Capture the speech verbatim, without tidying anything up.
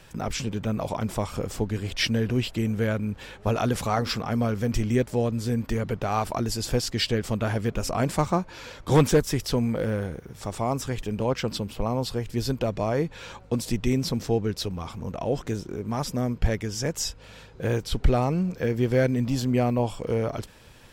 Abschnitte dann auch einfach vor Gericht schnell durchgehen werden, weil alle Fragen schon einmal ventiliert worden sind, der Bedarf, alles ist festgestellt, von daher wird das einfacher. Grundsätzlich zum äh, Verfahrensrecht in Deutschland, zum Planungsrecht, wir sind dabei, uns die Dänen zum Vorbild zu machen und auch Ges- Maßnahmen per Gesetz äh, zu planen. Äh, wir werden in diesem Jahr noch äh, als